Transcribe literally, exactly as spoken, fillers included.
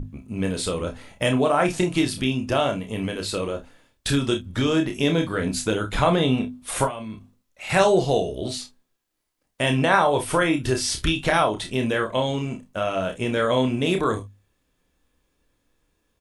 Minnesota and what I think is being done in Minnesota to the good immigrants that are coming from hellholes and now afraid to speak out in their own uh, in their own neighborhood.